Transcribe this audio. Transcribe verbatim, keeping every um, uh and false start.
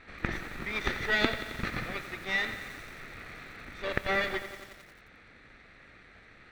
Beef trout, once again. So far, we